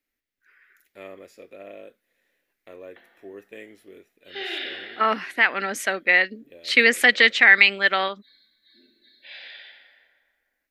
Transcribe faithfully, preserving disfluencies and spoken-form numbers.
Um, I saw that. I liked Poor Things with Emma Stone. Oh, that one was so good. Yeah, She was such a charming little